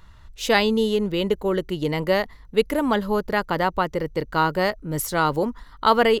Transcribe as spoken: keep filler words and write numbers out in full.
ஷைனியின் வேண்டுகோளுக்கு இணங்க, விக்ரம் மல்ஹோத்ரா கதாபாத்திரத்திற்காக மிஸ்ராவும் அவரை